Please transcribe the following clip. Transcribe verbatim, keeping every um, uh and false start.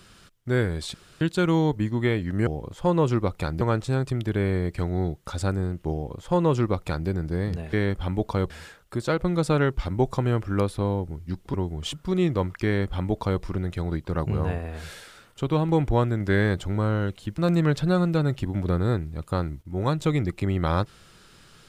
네, 실제로 미국의 유명 뭐 서너 줄밖에 안 되는 찬양팀들의 경우 가사는 뭐 서너 줄밖에 안 되는데 네. 그게 반복하여 그 짧은 가사를 반복하며 불러서 뭐 육 분, 뭐 십 분이 넘게 반복하여 부르는 경우도 있더라고요. 네. 저도 한번 보았는데 정말 하나님을 찬양한다는 기분보다는 약간 몽환적인 느낌이 많